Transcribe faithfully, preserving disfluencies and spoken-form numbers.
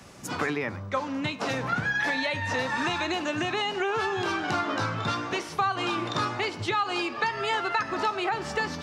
It's brilliant. Go native, creative, living in the living room. This folly is jolly. Bend me over backwards on me hostess.